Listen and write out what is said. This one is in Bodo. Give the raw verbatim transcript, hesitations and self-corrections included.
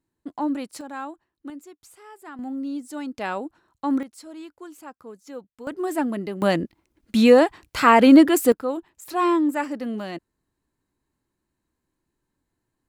अमृतसराव मोनसे फिसा जामुंनि जइन्टआव अमृतसरी कुलचाखौ जोबोद मोजां मोनदोंमोन। बियो थारैनो गोसोखौ स्रां जाहोदोंमोन।